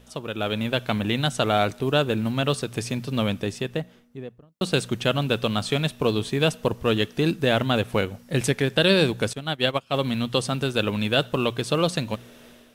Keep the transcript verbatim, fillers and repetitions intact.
sobre la avenida Camelinas a la altura del número setecientos noventa y siete y de pronto se escucharon detonaciones producidas por proyectil de arma de fuego. El secretario de Educación había bajado minutos antes de la unidad, por lo que solo se encontró